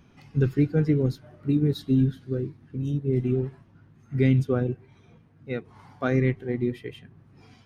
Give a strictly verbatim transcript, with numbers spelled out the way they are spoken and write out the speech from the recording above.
The frequency was previously used by Free Radio Gainesville, a pirate radio station.